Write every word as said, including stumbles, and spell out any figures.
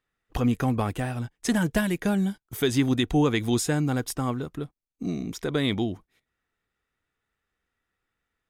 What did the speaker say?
Premier compte bancaire, là. Tu sais, dans le temps à l'école, là, vous faisiez vos dépôts avec vos scènes dans la petite enveloppe. Là. Hum, c'était bien beau.